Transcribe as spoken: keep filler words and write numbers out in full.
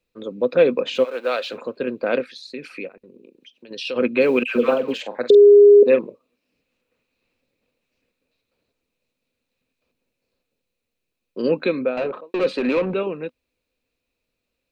نضبّطها يبقى الشهر ده عشان خاطر أنت عارف الصيف يعني من الشهر الجاي واللي بعده مش ما حدش قدامه. وممكن بقى نخلّص اليوم ده ون